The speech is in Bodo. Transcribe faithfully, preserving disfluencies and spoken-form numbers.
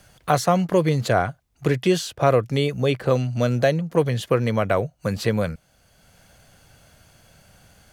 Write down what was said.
आसाम प्रोभिन्सआ ब्रिटिश भारतनि मैखोम मोनदाइन प्रोभिन्सफोरनि मादाव मोनसेमोन।